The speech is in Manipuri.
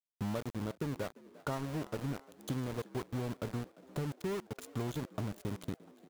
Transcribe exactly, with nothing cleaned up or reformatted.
ꯃꯗꯨꯒꯤ ꯃꯇꯨꯡꯗ ꯀꯥꯡꯕꯨ ꯑꯗꯨꯅ ꯆꯤꯡꯅꯕ ꯄꯣꯠꯌꯣꯝ ꯑꯗꯨ ꯀꯟꯇ꯭ꯔꯣꯜ ꯑꯦꯛꯁꯄ꯭ꯂꯣꯖꯟ ꯑꯃ ꯁꯦꯝꯈꯤ꯫